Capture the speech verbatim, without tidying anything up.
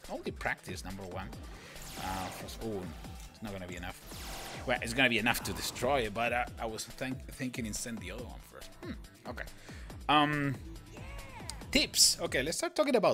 Only practice number one. Uh, for, oh, it's not gonna be enough. Well, it's gonna be enough to destroy it, but I, I was think, thinking in send the other one first. Hmm, okay. Um, tips. Okay, let's start talking about